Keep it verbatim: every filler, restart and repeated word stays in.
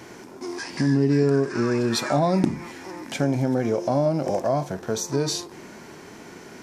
Ham radio is on. Turn the ham radio on or off. I press this.